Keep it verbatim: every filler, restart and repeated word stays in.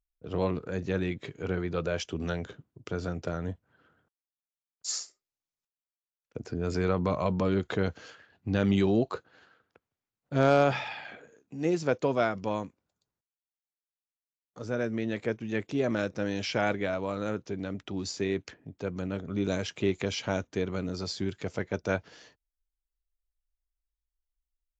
egy elég rövid adást tudnánk prezentálni. Tehát, hogy azért abban abba ők nem jók. Nézve tovább a, az eredményeket, ugye kiemeltem én sárgával, lehet, hogy nem túl szép, itt ebben a lilás-kékes háttérben ez a szürke-fekete